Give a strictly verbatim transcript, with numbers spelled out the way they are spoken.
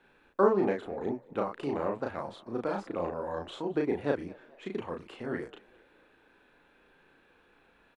Early next morning, Dot came out of the house with a basket on her arm so big and heavy she could hardly carry it.